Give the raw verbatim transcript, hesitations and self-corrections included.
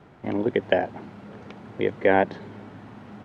And look at that. We have got